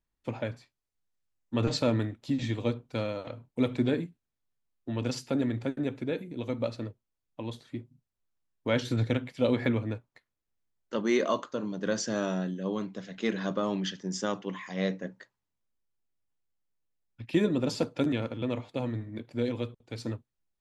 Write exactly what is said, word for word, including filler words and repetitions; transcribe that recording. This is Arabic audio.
طول حياتي. مدرسة من كيجي لغاية آه، أولى ابتدائي، ومدرسة تانية من تانية ابتدائي لغاية بقى سنة خلصت فيها، وعشت ذكريات كتير قوي حلوة هناك. طب ايه اكتر مدرسة اللي هو انت فاكرها بقى ومش هتنساها طول حياتك؟ أكيد المدرسة التانية اللي أنا رحتها من ابتدائي لغاية سنة.